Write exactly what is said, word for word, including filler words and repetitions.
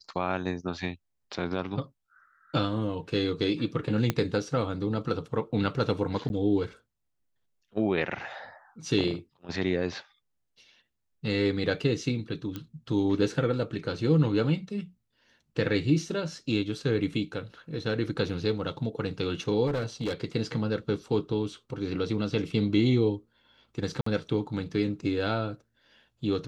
actuales, no sé, ¿sabes de algo? Ah, ah, ok, ok. ¿Y por qué no le intentas trabajando en una plataforma, una plataforma como Uber? Uber, Sí. ¿cómo sería eso? Eh, mira que es simple, tú, tú descargas la aplicación, obviamente, te registras y ellos te verifican. Esa verificación se demora como cuarenta y ocho horas, ya que tienes que mandar pues, fotos, por decirlo así, una selfie en vivo, tienes que mandar tu documento de identidad y